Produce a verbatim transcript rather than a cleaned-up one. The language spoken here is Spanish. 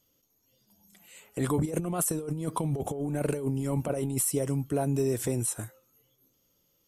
El gobierno macedonio convocó una reunión para iniciar un plan de defensa.